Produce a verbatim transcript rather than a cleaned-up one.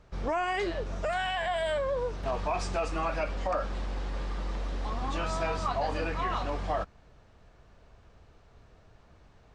Run! No, bus does not have park. Oh, just has all the other gears, no park.